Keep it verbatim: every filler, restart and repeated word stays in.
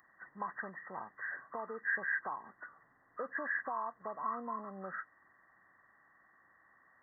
mutton flesh, but it's a start. It's a start that I'm on a mission.